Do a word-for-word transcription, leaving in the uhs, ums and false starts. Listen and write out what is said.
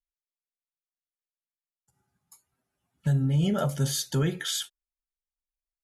The name of the Stoics